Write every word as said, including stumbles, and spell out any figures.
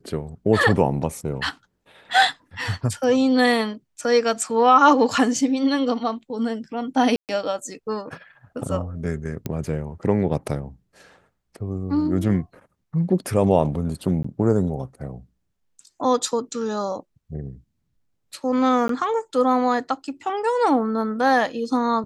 그죠? 어, 저도 안 봤어요. 저희는 저희가 좋아하고 관심 있는 것만 보는 그런 타입이어가지고 그래서 아, 네네, 맞아요. 그런 것 같아요. 저 음, 요즘 한국 드라마 안 본지 좀 오래된 것 같아요. 어 저도요. 네. 저는 한국 드라마에 딱히 편견은 없는데 이상하게